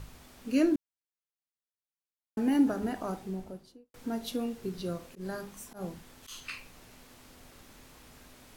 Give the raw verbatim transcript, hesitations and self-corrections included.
Gin member me ot moko chik machung' pi jok Kilak South.